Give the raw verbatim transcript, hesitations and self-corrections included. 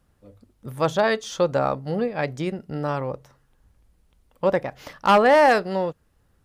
Вважають, що да, ми один народ. Отаке. Але, ну...